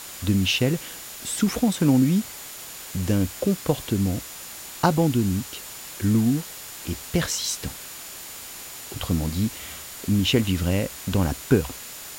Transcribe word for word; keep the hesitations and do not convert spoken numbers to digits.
de Michel, souffrant selon lui d'un comportement abandonnique, lourd et persistant. Autrement dit, Michel vivrait dans la peur.